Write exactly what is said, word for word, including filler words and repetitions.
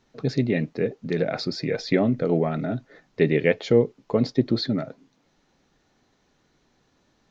Presidente de la Asociación Peruana de Derecho Constitucional.